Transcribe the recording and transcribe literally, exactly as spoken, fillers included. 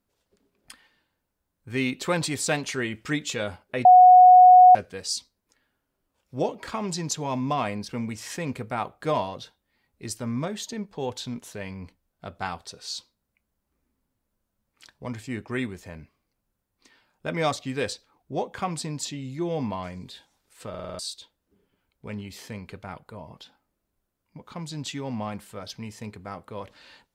The twentieth century preacher A said this: "What comes into our minds when we think about God is the most important thing about us." I wonder if you agree with him. Let me ask you this: what comes into your mind first when you think about God? What comes into your mind first when you think about God?